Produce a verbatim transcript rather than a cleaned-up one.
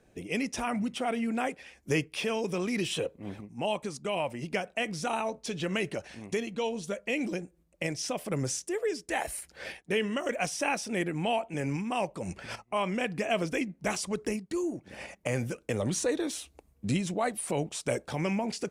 Anytime we try to unite, they kill the leadership. Mm-hmm. Marcus Garvey, he got exiled to Jamaica. Mm-hmm. Then he goes to England and suffered a mysterious death. They murdered, assassinated Martin and Malcolm, uh, Medgar Evers. They, that's what they do. And, and let me say this, these white folks that come amongst the